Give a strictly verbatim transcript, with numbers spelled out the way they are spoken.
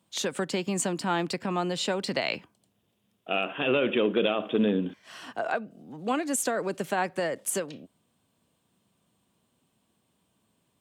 for taking some time to come on the show today. Uh, hello, Jill. Good afternoon. Uh, I wanted to start with the fact that... So